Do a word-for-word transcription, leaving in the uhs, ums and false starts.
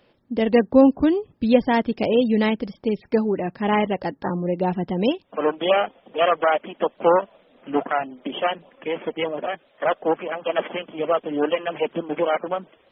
Dargaggoon kun biyya isaatii ka'ee United States gahuudha karaa irra qaxxaamure gaafatame. Kolumbiyaa gara baatii tokko lukaan bishaan keessa deemuudhaan rakkoo fi hanga nafseen kiyya baatu ijoolleen nama hedduun nu duraa dhuman